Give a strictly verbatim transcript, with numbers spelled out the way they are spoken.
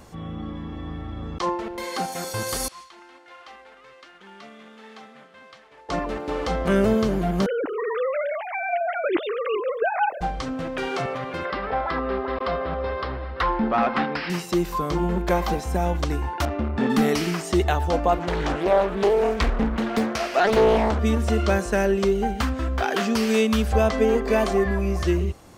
Babi c'est fin mon café savlé. Les lycées avant pas bien Babi en pile c'est pas salier. Pas jouer ni frapper, écraser, briser.